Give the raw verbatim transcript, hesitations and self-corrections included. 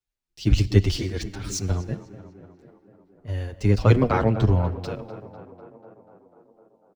хэвлэгдээд дэлхийгээр тархсан байгаа юм байна. Тэгээд two thousand fourteen онд